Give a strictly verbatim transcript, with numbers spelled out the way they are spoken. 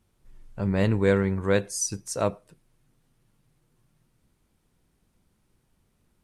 A man wearing red sits up